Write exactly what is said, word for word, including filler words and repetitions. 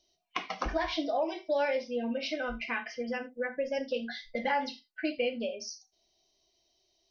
The collection's only flaw is the omission of tracks representing the band's pre-fame days.